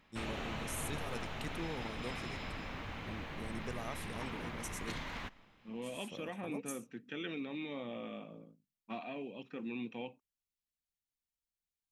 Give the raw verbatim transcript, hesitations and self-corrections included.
يعني لو بصيت على دكته اللي هو فليك، يعني بالعافيه عنده لعيبه اساسيه. هو اه بصراحة انت فخلاص. بتتكلم ان هم حققوا اكتر من المتوقع.